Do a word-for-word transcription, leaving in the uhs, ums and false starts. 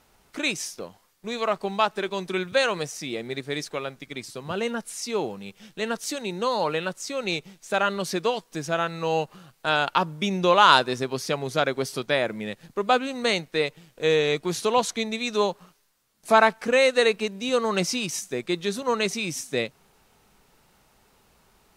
Cristo. Lui vorrà combattere contro il vero Messia, e mi riferisco all'anticristo, ma le nazioni, le nazioni no, le nazioni saranno sedotte, saranno eh, abbindolate, se possiamo usare questo termine. Probabilmente eh, questo losco individuo farà credere che Dio non esiste, che Gesù non esiste.